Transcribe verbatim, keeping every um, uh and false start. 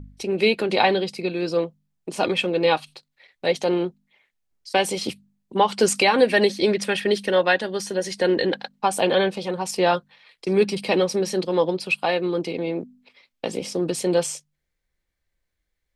richtigen Weg und die eine richtige Lösung. Das hat mich schon genervt, weil ich dann, ich weiß nicht, ich mochte es gerne, wenn ich irgendwie zum Beispiel nicht genau weiter wusste, dass ich dann in fast allen anderen Fächern hast du ja die Möglichkeit, noch so ein bisschen drumherum zu schreiben und dir irgendwie, weiß ich, so ein bisschen das